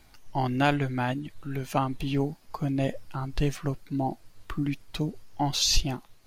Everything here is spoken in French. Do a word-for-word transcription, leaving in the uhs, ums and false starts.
En Allemagne, le vin bio connaît un développement plutôt ancien.